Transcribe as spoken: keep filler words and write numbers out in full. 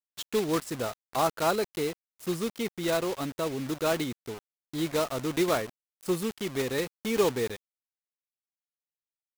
ಅಷ್ಟು ಓಡ್ಸಿದ. ಆ ಕಾಲಕ್ಕೆ ಸುಜುಕಿ ಫಿಯಾರೋ ಅಂತ ಒಂದು ಗಾಡಿ ಇತ್ತು. ಈಗ ಅದು ಡಿವೈಡ್. ಸುಜುಕಿ ಬೇರೆ, ಹೀರೋ ಬೇರೆ.